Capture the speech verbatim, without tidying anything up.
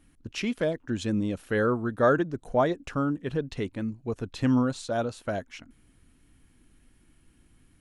The chief actors in the affair regarded the quiet turn it had taken with a timorous satisfaction.